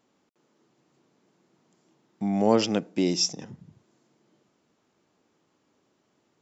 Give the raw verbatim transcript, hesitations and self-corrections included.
можно песни